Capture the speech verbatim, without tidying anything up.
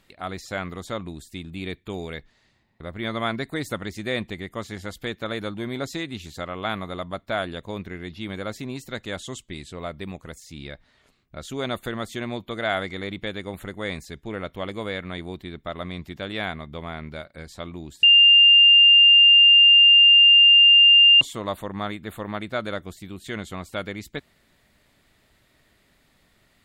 Alessandro Sallusti, il direttore. La prima domanda è questa, Presidente: che cosa si aspetta lei dal duemilasedici? Sarà l'anno della battaglia contro il regime della sinistra che ha sospeso la democrazia. La sua è un'affermazione molto grave che lei ripete con frequenza, eppure l'attuale governo ha i voti del Parlamento italiano, domanda eh, Sallusti. La formali- le formalità della Costituzione sono state rispettate.